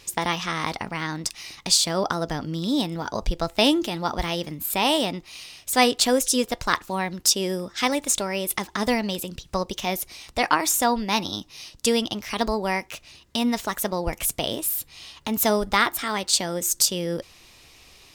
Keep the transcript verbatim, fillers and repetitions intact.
that I had around a show all about me and what will people think and what would I even say. And so I chose to use the platform to highlight the stories of other amazing people because there are so many doing incredible work in the flexible workspace. And so that's how I chose to